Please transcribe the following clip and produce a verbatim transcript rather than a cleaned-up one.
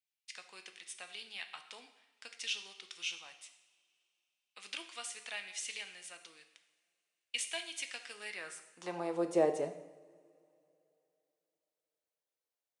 какое-то представление о том, как тяжело тут выживать. Вдруг вас ветрами вселенной задует, и станете как Элэриас для моего дяди.